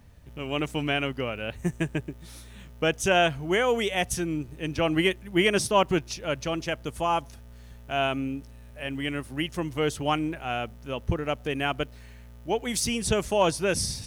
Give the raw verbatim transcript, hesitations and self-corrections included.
A wonderful man of God. Eh? But uh, where are we at in, in John? We get, we're going to start with uh, John chapter five, um, and we're going to read from verse one. Uh, they'll put it up there now. But what we've seen so far is this,